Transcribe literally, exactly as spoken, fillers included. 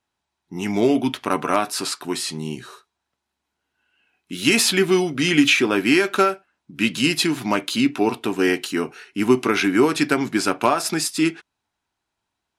не могут пробраться сквозь них. Если вы убили человека, бегите в Маки Порто-Векьо, и вы проживете там в безопасности